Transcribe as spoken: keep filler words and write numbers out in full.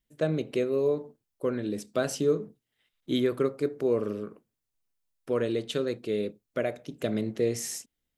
esta me quedo con el espacio y yo creo que por, por el hecho de que prácticamente es